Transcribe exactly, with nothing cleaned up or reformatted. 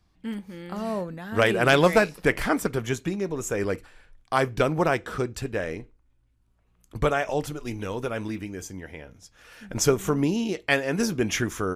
Mm-hmm. Oh, nice. Right? And I love Great. that the concept of just being able to say, like, I've done what I could today, but I ultimately know that I'm leaving this in your hands. And so for me, and, and this has been true for